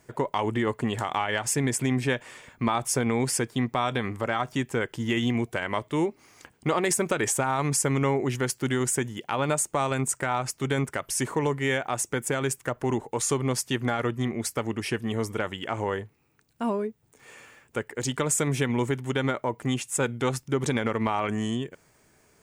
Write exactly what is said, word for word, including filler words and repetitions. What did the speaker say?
jako audiokniha a já si myslím, že má cenu se tím pádem vrátit k jejímu tématu. No a nejsem tady sám, se mnou už ve studiu sedí Alena Spálenská, studentka psychologie a specialistka poruch osobnosti v Národním ústavu duševního zdraví. Ahoj. Ahoj. Tak říkal jsem, že mluvit budeme o knížce Dost dobře nenormální.